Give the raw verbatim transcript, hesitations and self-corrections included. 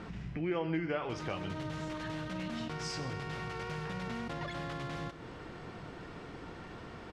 We all knew that was coming. Son.